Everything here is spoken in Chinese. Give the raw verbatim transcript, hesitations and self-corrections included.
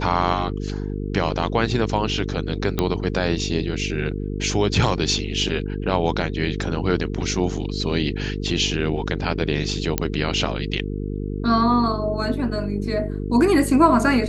他表达关心的方式可能更多的会带一些就是说教的形式，让我感觉可能会有点不舒服，所以其实我跟他的联系就会比较少一点。哦，我完全能理解。我跟你的情况好像也